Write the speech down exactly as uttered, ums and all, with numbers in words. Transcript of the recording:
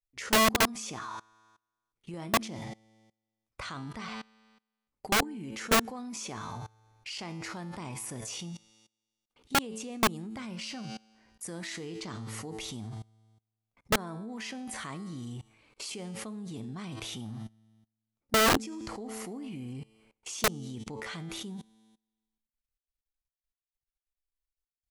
春光晓，元稹，唐代。谷雨春光晓，山川带色青。夜间明代盛，则水涨浮萍。暖屋生蚕蚁，宣风饮麦庭。鸣鸠图浮语，信已不堪听。